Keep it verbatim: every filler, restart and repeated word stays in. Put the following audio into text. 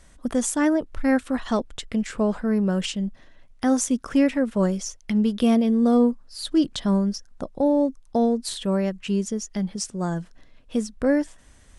With a silent prayer for help to control her emotion, Elsie cleared her voice and began in low, sweet tones the old, old story of Jesus and his love, his birth,